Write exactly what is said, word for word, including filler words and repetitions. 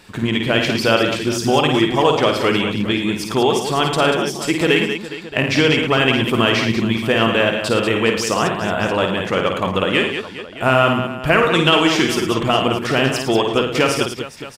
Communications outage this morning. We apologise for any inconvenience caused. Timetables, ticketing and journey planning information can be found at uh, their website, uh, adelaide metro dot com dot a u. Um, apparently no issues at the Department of Transport, but just a